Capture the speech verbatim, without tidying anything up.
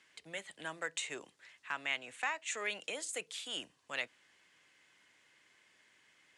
Myth number two, how manufacturing is the key when it